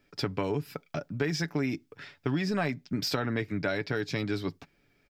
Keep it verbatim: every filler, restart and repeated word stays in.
to both. Uh, basically, the reason I started making dietary changes with